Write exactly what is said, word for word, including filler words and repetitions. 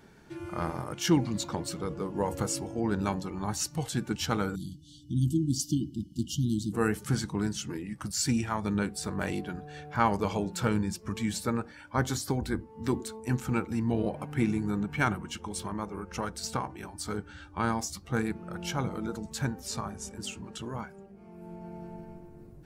uh, a children's concert at the Royal Festival Hall in London, and I spotted the cello. And I've always thought that the cello is a very physical instrument. You could see how the notes are made and how the whole tone is produced, and I just thought it looked infinitely more appealing than the piano, which of course my mother had tried to start me on. So I asked to play a cello, a little tenth size instrument, to write.